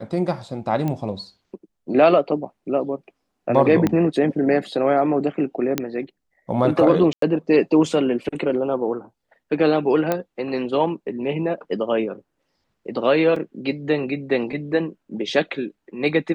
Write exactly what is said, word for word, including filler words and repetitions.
تنجح عشان تعليم وخلاص؟ لا لا طبعا، لا برضه. انا جايب برضه. اتنين وتسعين في المية في الثانويه عامه وداخل الكليه بمزاجي. امال انت برضه ك... مش قادر ت- توصل للفكره اللي انا بقولها. الفكره اللي انا بقولها ان نظام المهنه اتغير، اتغير جدا جدا جدا بشكل نيجاتيف